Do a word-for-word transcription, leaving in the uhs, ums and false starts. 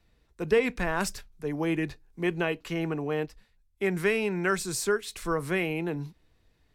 The day passed. They waited. Midnight came and went. In vain nurses searched for a vein, and